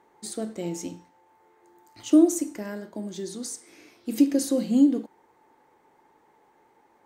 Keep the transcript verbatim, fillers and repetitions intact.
sua tese. João se cala como Jesus e fica sorrindo